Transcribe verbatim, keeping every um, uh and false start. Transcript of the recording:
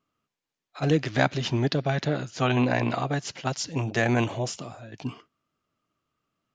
Alle gewerblichen Mitarbeiter sollen einen Arbeitsplatz in Delmenhorst erhalten.